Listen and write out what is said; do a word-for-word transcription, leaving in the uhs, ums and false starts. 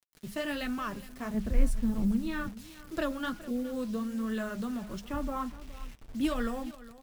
Ferele mari care trăiesc în România, împreună cu domnul Domo Coșcioaba, biolog